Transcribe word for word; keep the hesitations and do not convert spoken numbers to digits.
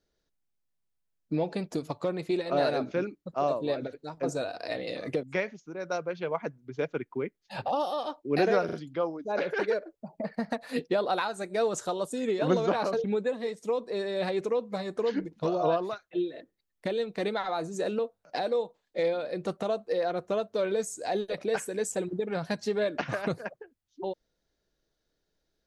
ممكن تفكرني فيه لان اه انا الفيلم بحفظ اه افلام بس بحفظ يعني كده. جاي في السريع ده يا باشا، واحد بيسافر الكويت اه اه اه ونزل انا عشان يتجوز. لا لا افتكر. يلا انا عاوز اتجوز خلصيني يلا بينا عشان بالظبط. المدير هيترد هيترد هيترد هو والله. ال- كلم كريم عبد العزيز قال له الو إيه، انت اتطردت إيه، انا اتطردت ولا لسه؟ قال لك لسه لسه المدير ما خدش باله. هو